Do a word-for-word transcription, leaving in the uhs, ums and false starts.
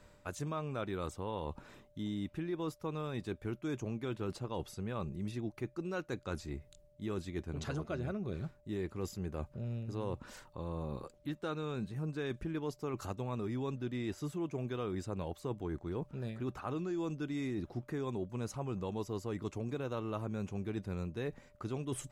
마지막 날이라서 이 필리버스터는 이제 별도의 종결 절차가 없으면 임시국회 끝날 때까지 이어지게 되는 거예요. 자정까지 하는 거예요? 예, 그렇습니다. 음. 그래서 어 일단은 현재 필리버스터를 가동한 의원들이 스스로 종결할 의사는 없어 보이고요. 네. 그리고 다른 의원들이 국회의원 오분의 삼을 넘어서서 이거 종결해달라 하면 종결이 되는데 그 정도 숫